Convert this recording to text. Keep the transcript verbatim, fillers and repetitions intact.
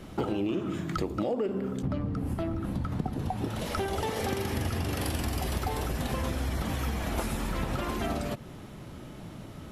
Yang ini truk modern.